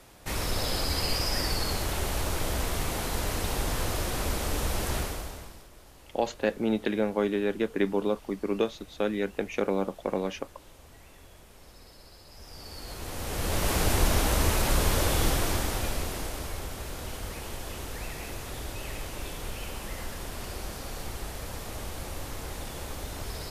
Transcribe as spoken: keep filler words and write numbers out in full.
Аз тәэмин ителгән гаиләләргә приборлар куйдыруда социаль ярдәм чаралары каралачак.